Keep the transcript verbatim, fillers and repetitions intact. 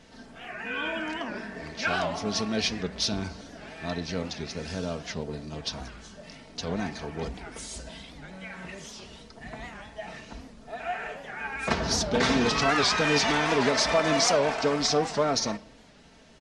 Trying for a submission, but uh, Marty Jones gets that head out of trouble in no time. Toe and ankle, Wood. Spin, he was trying to spin his man, but he got spun himself, going so fast on